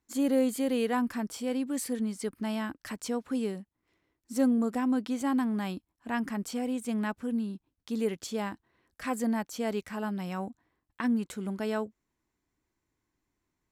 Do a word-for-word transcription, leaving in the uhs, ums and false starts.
जेरै जेरै रांखान्थियारि बोसोरनि जोबनाया खाथियाव फैयो, जों मोगा मोगि जानांनाय रांखान्थियारि जेंनाफोरनि गिलिरथिया खाजोना थियारि खालामनायाव आंनि थुलुंगायाव